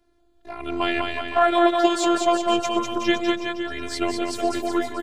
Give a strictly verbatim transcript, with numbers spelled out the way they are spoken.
Down in Miami, alright, a little closer, South Beach, Virginia, Green Snowman's forty-three.